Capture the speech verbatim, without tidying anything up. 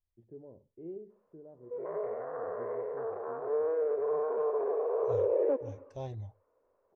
Justement, et cela retarde le développement du pays. Ah, ouais, carrément.